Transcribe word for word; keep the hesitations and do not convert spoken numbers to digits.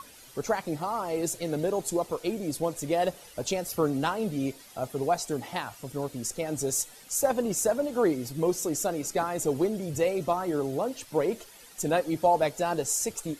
We're tracking highs in the middle to upper eighties once again. A chance for ninety uh, for the western half of northeast Kansas. seventy-seven degrees, mostly sunny skies, a windy day by your lunch break. Tonight we fall back down to sixty-eight.